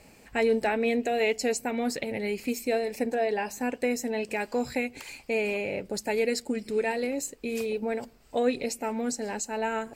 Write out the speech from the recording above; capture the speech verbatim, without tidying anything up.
Ayuntamiento. De hecho, estamos en el edificio del Centro de las Artes, en el que acoge eh, pues talleres culturales, y bueno, hoy estamos en la sala